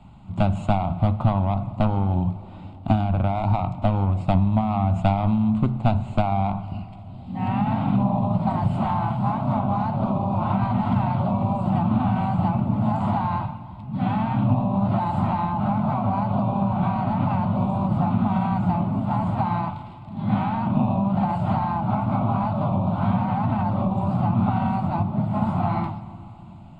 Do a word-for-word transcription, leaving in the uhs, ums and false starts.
ตัสสะภะคะวะโตอะระหะโตสัมมาสัมพุทธัสสะนะโมตัสสะภะคะวะโตอะระหะโตสัมมาสัมพุทธัสสะนะโมตัสสะภะคะวะโตอะระหะโตสัมมาสัมพุทธัสสะนะโมตัสสะภะคะวะโตอะระหะโตสัมมาสัมพุทธัสสะ